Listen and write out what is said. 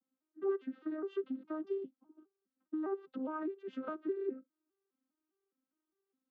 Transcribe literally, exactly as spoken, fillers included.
Dois tu faire ce qu'il t'a dit? Lave-toi et tu seras pur.